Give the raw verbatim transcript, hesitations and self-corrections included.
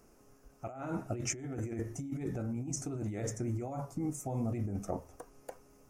Rahn riceveva direttive dal ministro degli esteri Joachim von Ribbentrop.